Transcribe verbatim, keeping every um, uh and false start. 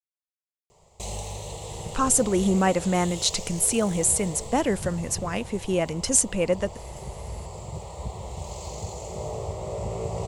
Possibly he might have managed to conceal his sins better from his wife if he had anticipated that